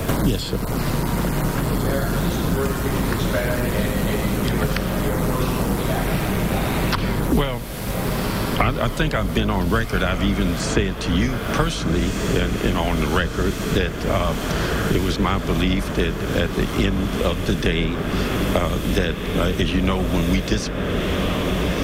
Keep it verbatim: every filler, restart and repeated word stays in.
Yes, sir. Well, I, I think I've been on record. I've even said to you personally, and, and on the record, that uh, it was my belief that at the end of the day, uh, that, uh, as you know, when we dis